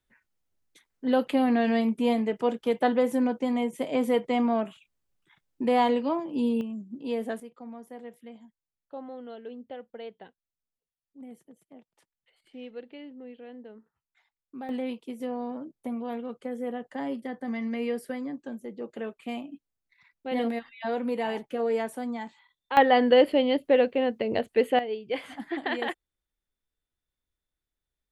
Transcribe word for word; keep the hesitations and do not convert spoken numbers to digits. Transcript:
lo que uno no entiende, porque tal vez uno tiene ese, ese temor de algo y, y es así como se refleja. Como uno lo interpreta. Eso es cierto. Sí, porque es muy random. Vale, Vicky, yo tengo algo que hacer acá y ya también me dio sueño, entonces yo creo que ya Bueno, me voy a dormir a ver qué voy a soñar. hablando de sueño, espero que no tengas pesadillas. Y es-